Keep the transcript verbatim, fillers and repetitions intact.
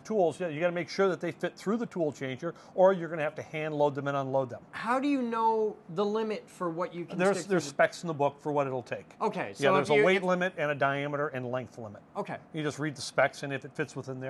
Tools, you got to make sure that they fit through the tool changer, or you're going to have to hand load them and unload them. How do you know the limit for what you can There's, stick there's specs in the book for what it'll take. Okay. So yeah, there's a weight limit and a diameter and length limit. Okay. You just read the specs, and if it fits within there,